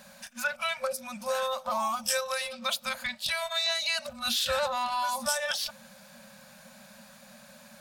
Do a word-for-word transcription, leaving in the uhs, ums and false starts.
Закрой басмутло, делаю то, что хочу, я еду на шоу. Знаешь